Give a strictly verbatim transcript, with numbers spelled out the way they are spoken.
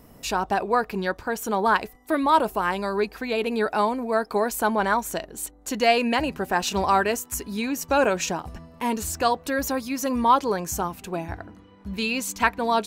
Shop at work in your personal life for modifying or recreating your own work or someone else's. Today, many professional artists use Photoshop, and sculptors are using modeling software. These technological